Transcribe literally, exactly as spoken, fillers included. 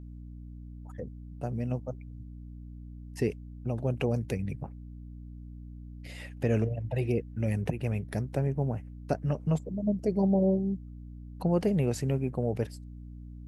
Sí, también lo encuentro. Sí, lo encuentro buen técnico. Pero Luis Enrique, Luis Enrique me encanta a mí como es. Ta- No, no solamente como, como técnico, sino que como persona.